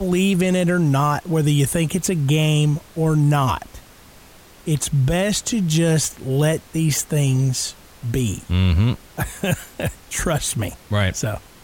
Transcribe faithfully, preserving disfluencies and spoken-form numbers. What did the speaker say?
believe in it or not, whether you think it's a game or not, it's best to just let these things be. Mm-hmm. Trust me. Right. So.